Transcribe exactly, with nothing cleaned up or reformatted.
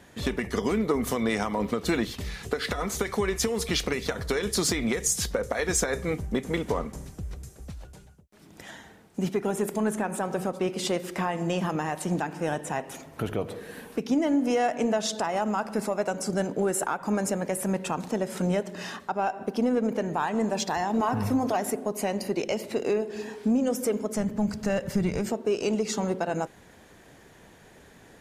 Die Begründung von Nehammer und natürlich der Stand der Koalitionsgespräche aktuell zu sehen jetzt bei beide Seiten mit Milborn. Ich begrüße jetzt Bundeskanzler und ÖVP-Chef Karl Nehammer. Herzlichen Dank für Ihre Zeit. Grüß Gott. Beginnen wir in der Steiermark, bevor wir dann zu den U S A kommen. Sie haben ja gestern mit Trump telefoniert. Aber beginnen wir mit den Wahlen in der Steiermark. Mhm. fünfunddreißig Prozent für die FPÖ, minus zehn Prozentpunkte für die ÖVP, ähnlich schon wie bei der